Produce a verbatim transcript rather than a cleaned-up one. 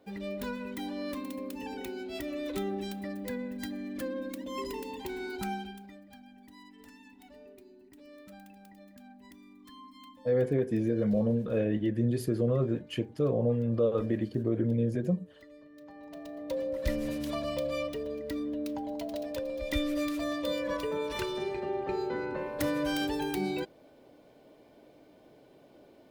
Evet, evet, izledim. Onun e, yedinci sezonu da çıktı. Onun da bir iki bölümünü izledim.